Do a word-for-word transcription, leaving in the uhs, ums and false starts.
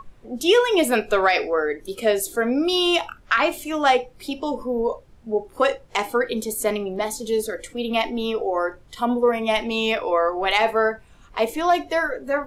dealing isn't the right word, because for me, I feel like people who will put effort into sending me messages or tweeting at me or Tumblring at me or whatever, I feel like they're they're